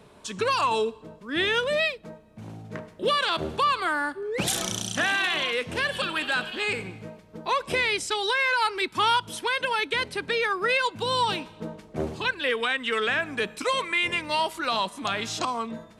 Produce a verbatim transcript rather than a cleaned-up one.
To grow? Really? What a bummer! Hey, careful with that thing! Okay, so lay it on me, Pops. When do I get to be a real boy? Only when you learn the true meaning of love, my son.